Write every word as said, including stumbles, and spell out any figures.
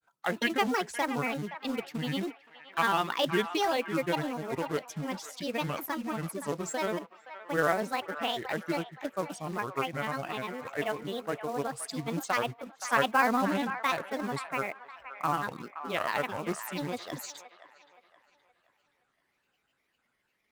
I think I'm like somewhere in, in between. Um, I do feel like you're getting a little bit too much Steven at some points this episode, where I was like, okay, I feel like you could focus on Mark right now, and I don't need like a little Steven side sidebar moment, but for the most part, um, yeah, I don't know, this scene was just